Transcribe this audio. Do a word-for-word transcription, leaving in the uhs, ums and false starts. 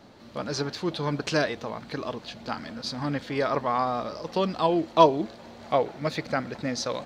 طبعا اذا بتفوتوا هون بتلاقي طبعا كل ارض شو بتعمل، بس هون فيها أربعة طن او او او ما فيك تعمل اثنين سوا.